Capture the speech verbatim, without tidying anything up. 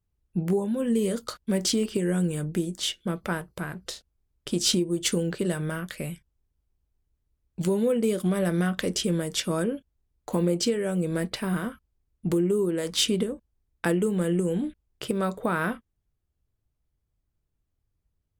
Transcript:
Bwome olik matye ki rangi abic mapatpat kicibo cung ki lamake. Bwome olik ma lamake tye macol, kome tye rangi matar, blue lacido, alum alum ki makwar.